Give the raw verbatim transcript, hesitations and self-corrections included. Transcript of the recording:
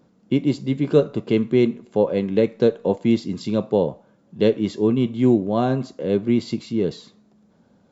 it is difficult to campaign for an elected office in Singapore that is only due once every six years